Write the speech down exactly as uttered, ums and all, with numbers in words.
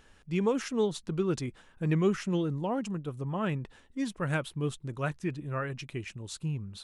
The emotional stability and emotional enlargement of the mind is perhaps most neglected in our educational schemes.